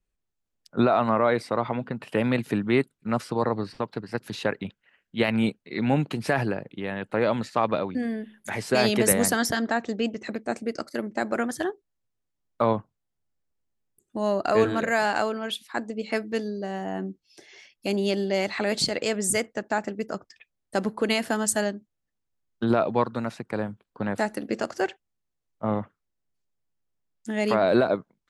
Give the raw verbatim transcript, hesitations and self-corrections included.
لا، انا رايي الصراحه ممكن تتعمل في البيت نفس بره بالظبط، بالذات في الشرقي. يعني ممكن سهله، يعني الطريقه مش صعبه قوي. امم. بحسها يعني كده بسبوسه يعني. مثلا بتاعه البيت، بتحب بتاعه البيت اكتر من بتاعه بره مثلا؟ اه. واو، اول ال... مره اول مره اشوف حد بيحب ال يعني ال- الحلويات الشرقيه بالذات بتاعه البيت اكتر. طب الكنافه مثلا؟ لا، برضو نفس الكلام، كنافه. بتاعه البيت اكتر. اه. غريبه. فلا.